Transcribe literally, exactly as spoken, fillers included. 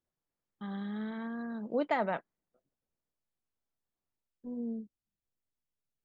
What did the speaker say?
อ่าอุ้ยแต่แบบอืม